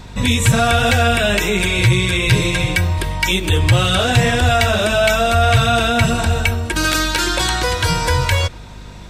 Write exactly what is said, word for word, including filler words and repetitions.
सारे इन माया